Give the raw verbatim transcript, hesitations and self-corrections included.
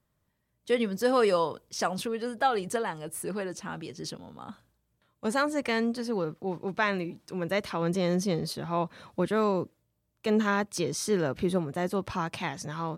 就你们最后有想出就是到底这两个词汇的差别是什么吗？我上次跟就是我我我伴侣我们在讨论这件事情的时候，我就跟他解释了，比如说我们在做 podcast， 然后